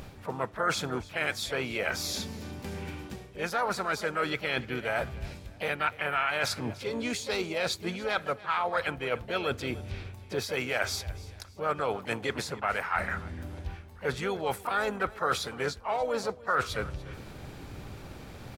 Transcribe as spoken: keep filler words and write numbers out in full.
from a person who can't say yes. Is that when somebody said, no, you can't do that? And I, and I ask them, can you say yes? Do you have the power and the ability to say yes? Well, no, then give me somebody higher. Because you will find the person. There's always a person